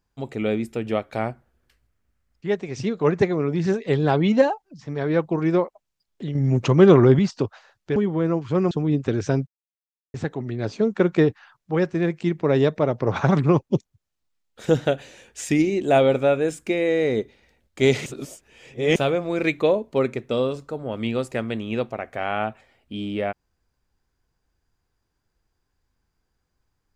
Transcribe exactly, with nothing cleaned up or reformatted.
como que lo he visto yo acá. Fíjate que sí, ahorita que me lo dices, en la vida se me había ocurrido y mucho menos lo he visto, pero muy bueno, suena muy interesante esa combinación. Creo que voy a tener que ir por allá para probarlo. Sí, la verdad es que, que es- eh, sabe muy rico porque todos como amigos que han venido para acá y